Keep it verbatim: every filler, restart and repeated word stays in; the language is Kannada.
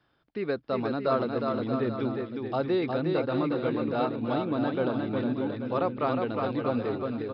ಭಕ್ತಿವೆತ್ತ ಮನದಾಳದಲ್ಲಿ ಮಿಂದೆದ್ದು ಅದೇ ಗಂಧ ಧಮಧಗಳಿಂದ ಮೈ ಮನಗಳನ್ನು ಮೆರೆದು ಹೊರ ಪ್ರಾಂಗಣದಲ್ಲಿ ಬಂದೆವು.